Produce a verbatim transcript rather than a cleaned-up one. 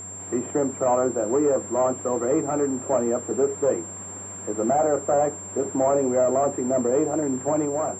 these shrimp trawlers that we have launched over eight hundred twenty up to this date. As a matter of fact, this morning we are launching number eight hundred twenty-one.